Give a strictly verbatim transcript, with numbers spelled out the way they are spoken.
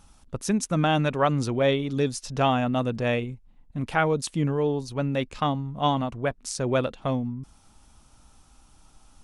But since the man that runs away lives to die another day, and cowards' funerals when they come are not wept so well at home,